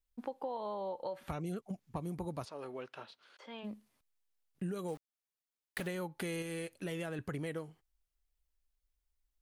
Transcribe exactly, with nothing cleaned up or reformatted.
un poco off. Para mí, para mí un poco pasado de vueltas. Sí. Luego, creo que la idea del primero